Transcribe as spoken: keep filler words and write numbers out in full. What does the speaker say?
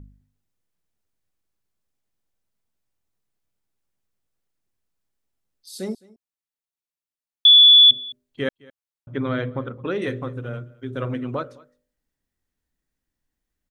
Sim, que, é, que não é contra play, é contra literalmente um bot.